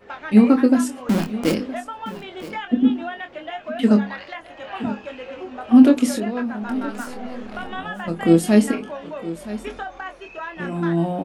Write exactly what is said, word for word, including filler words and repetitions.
洋楽が好きになって、中学校で。その時すごい本当に音楽再生曲、あの